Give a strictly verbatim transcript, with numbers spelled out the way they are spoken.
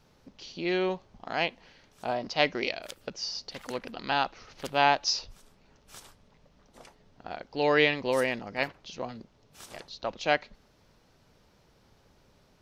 Q. Alright. Uh, Integria. Let's take a look at the map for that. Uh, Glorian, Glorian, okay. Just want to yeah, just double check.